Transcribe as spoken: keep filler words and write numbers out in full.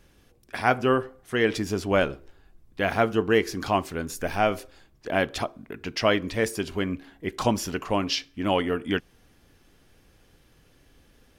have their frailties as well. They have their breaks in confidence. They have uh, t- the tried and tested when it comes to the crunch. You know, you're you're